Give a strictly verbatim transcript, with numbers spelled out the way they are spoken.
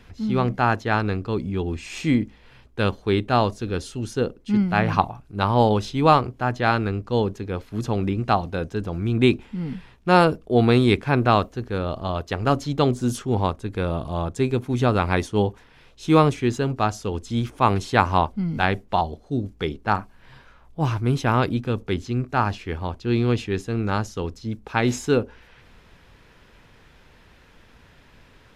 希望大家能够有序的回到这个宿舍去待好，嗯、然后希望大家能够这个服从领导的这种命令。嗯，那我们也看到这个呃，讲到激动之处哈，这个呃，这个副校长还说，希望学生把手机放下哈，嗯、来保护北大。哇，没想到一个北京大学哈，就因为学生拿手机拍摄。